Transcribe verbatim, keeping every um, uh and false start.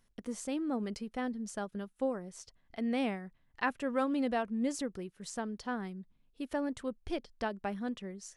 At the same moment he found himself in a forest, and there, after roaming about miserably for some time, he fell into a pit dug by hunters.